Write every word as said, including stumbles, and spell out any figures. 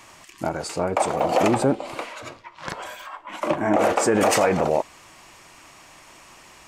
that aside so I don't lose it. And that's it inside the box.